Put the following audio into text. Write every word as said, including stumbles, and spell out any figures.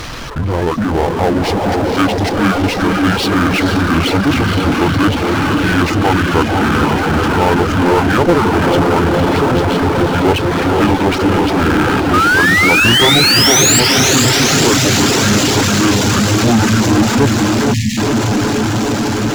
Nada, que va, a vosotros estos proyectos que hacéis eh, son muy interesantes, son muy importantes y es fundamental que conozca a la ciudadanía para que se puedan conocer estas iniciativas en otros temas de nuestra isla. Cuéntanos un poco más de esta iniciativa de convertir esta idea en un pueblo libre de plástico.